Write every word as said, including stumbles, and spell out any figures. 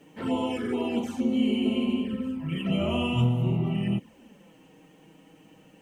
Поручни меня.